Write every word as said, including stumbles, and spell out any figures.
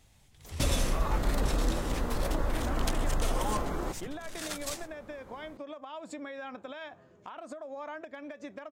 இல்லாட்டி நீங்க வந்து நேத்து கோயம்புத்தூர்ல வாவுசி மைதானத்துல அரசோட ஓராண்டு கண்காட்சி